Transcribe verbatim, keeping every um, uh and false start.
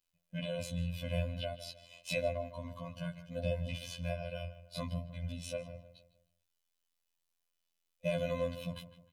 Hur deras liv förändrats sedan de kom i kontakt med den livslära som boken visar mot. Även om man fort